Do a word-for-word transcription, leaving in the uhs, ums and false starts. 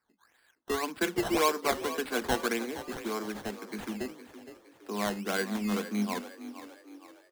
तो हम फिर किसी और बातों पे चर्चा करेंगे किसी और विषय पे किसी दिन। तो आज गार्डनिंग और अपनी हॉबी